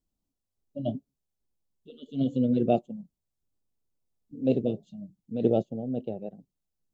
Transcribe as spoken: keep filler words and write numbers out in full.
सुनो सुनो सुनो सुनो, मेरी बात सुनो। मेरी बात सुनो। मेरी बात सुनो, मैं क्या कह रहा हूँ।